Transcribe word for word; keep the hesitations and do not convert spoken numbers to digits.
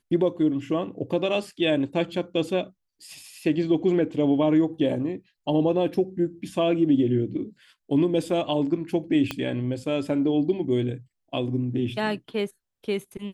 Bir bakıyorum şu an o kadar az ki yani taç çatlasa sekiz dokuz metre bu var yok yani. Ama bana çok büyük bir sağ gibi geliyordu. Onu mesela algım çok değişti yani. Mesela sende oldu mu böyle algın Ya değişti? kes kesinlikle